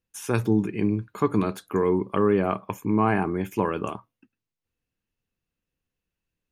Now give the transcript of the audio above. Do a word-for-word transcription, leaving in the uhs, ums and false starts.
settled in Coconut Grove area of Miami, Florida.